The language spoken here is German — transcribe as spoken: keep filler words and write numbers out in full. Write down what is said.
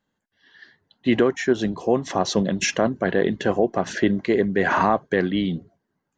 Die deutsche Synchronfassung entstand bei der Interopa Film GmbH, Berlin.